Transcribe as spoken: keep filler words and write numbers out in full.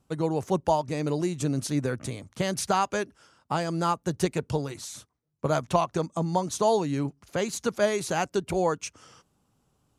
to go to a football game at Allegiant and see their team. Can't stop it. I am not the ticket police. But I've talked to, amongst all of you, face-to-face at the Torch,